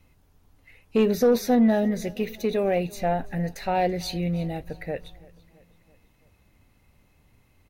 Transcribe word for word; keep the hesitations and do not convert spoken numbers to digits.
He was also known as a gifted orator and a tireless Union advocate.